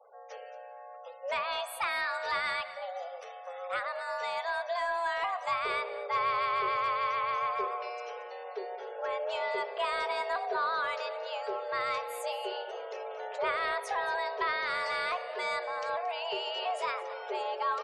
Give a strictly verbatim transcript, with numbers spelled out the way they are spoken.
It may sound like me, but I'm a little bluer than that. When you look out in the morning, you might see clouds rolling by like memories, and a big old